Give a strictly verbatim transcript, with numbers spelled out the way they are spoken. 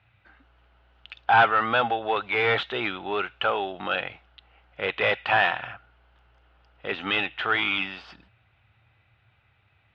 I remember what Gary Stevie would have told me at that time. As many trees